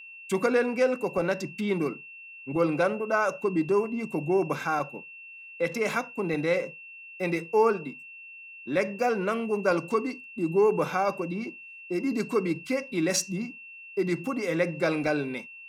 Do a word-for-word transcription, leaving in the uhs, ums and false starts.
cukalel ngel koko nati piindol ngol ganduɗa koɓi dowɗi ko goobo haako ete hakkunde nde e nde olɗi leggal nangungal koɓi ɗi goobo haako ɗi e ɗiɗi koɓi keɗɗi lesɗi e ɗi puɗi e leggal ngal ne